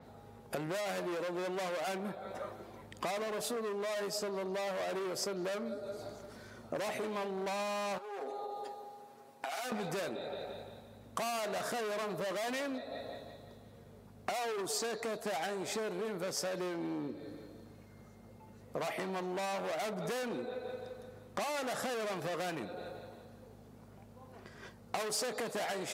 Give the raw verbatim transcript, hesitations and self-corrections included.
الباهلي رضي الله عنه قال رسول الله صلى الله عليه وسلم: رحم الله عبدا قال خيرا فغنم أو سكت عن شر فسلم. رحم الله عبدا قال خيرا فغنم أو سكت عن شر